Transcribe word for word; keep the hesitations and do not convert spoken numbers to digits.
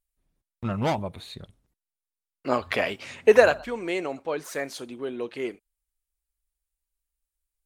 una nuova passione. Ok, ed era più o meno un po' il senso di quello che